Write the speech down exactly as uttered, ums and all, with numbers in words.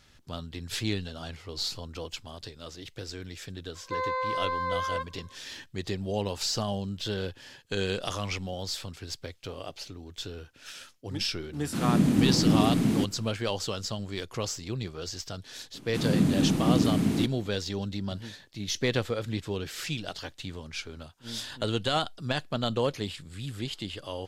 man den fehlenden Einfluss von George Martin. Also ich persönlich finde das Let It Be Album nachher mit den, mit den Wall of Sound äh, äh, Arrangements von Phil Spector absolut äh, unschön. Missraten. Missraten und zum Beispiel auch so ein Song wie Across the Universe ist dann später in der sparsamen Demo-Version, die man, mhm. die später veröffentlicht wurde, viel attraktiver und schöner. Mhm. Also da merkt man dann deutlich, wie wichtig auch